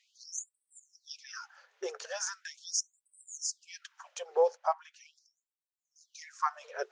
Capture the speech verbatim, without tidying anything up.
Increasing the use of put in both public health and farming at